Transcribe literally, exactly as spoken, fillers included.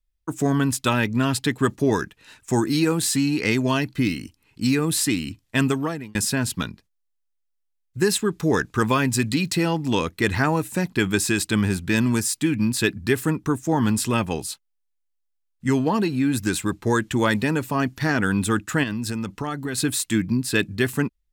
Performance Diagnostic Report for E O C A Y P, E O C, and the Writing Assessment. This report provides a detailed look at how effective a system has been with students at different performance levels. You'll want to use this report to identify patterns or trends in the progress of students at different